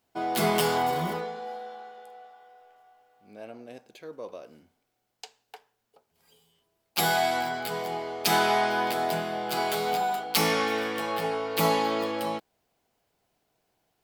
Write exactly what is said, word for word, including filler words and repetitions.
And then I'm going to hit the turbo button.